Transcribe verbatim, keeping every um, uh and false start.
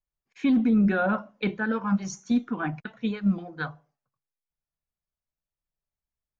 Filbinger est alors investi pour un quatrième mandat.